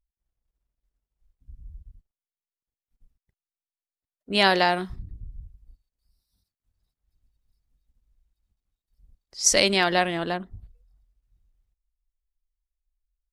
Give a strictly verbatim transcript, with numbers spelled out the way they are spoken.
Ni hablar. Sí, ni hablar, ni hablar.